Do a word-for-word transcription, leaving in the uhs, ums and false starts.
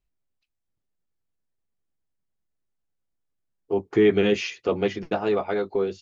اوكي ماشي، طب ماشي، دي هيبقى حاجه كويسه.